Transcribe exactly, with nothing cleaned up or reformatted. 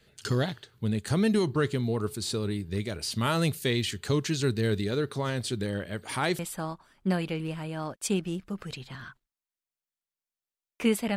Correct. When they come into a brick and mortar facility, they got a smiling face. Your coaches are there. The other clients are there. High. 그래서 너희를 위하여 제비 뽑으리라. 그 사람